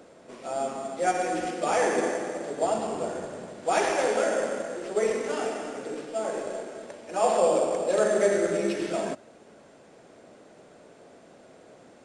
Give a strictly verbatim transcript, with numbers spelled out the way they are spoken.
Um, you have to inspire them to want to learn. Why should I learn? It's a waste of time. You have to inspire them. And also, never forget to repeat yourself.